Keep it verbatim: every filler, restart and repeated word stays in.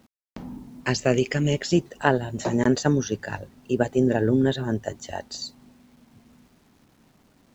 Es dedica amb èxit a l'ensenyança musical i va tindre alumnes avantatjats.